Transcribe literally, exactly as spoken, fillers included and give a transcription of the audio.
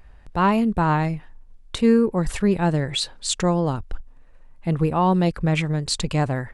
By and by, two or three others stroll up, and we all make measurements together,